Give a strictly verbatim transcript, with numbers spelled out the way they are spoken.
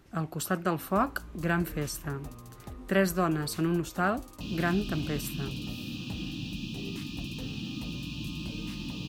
Al costat del foc, gran festa. Tres dones en un hostal, gran tempesta.